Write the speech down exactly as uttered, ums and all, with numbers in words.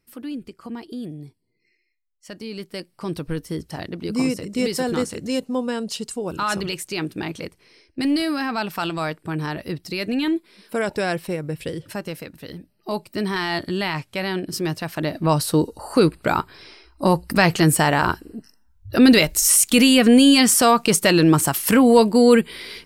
får du inte komma in. Så det är ju lite kontraproduktivt här. Det blir ju det, konstigt. Det, det, blir så väldigt, det är ett moment tjugotvå liksom. Ja, det blir extremt märkligt. Men nu har jag i alla fall varit på den här utredningen. För att du är feberfri. För att jag är feberfri. Och den här läkaren som jag träffade var så sjukt bra. Och verkligen så här, ja men du vet, skrev ner saker, ställde en massa frågor.